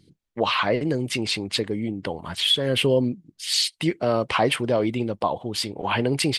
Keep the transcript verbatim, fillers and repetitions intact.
我还能进行这个运动吗？虽然说第呃排除掉一定的保护性，我还能进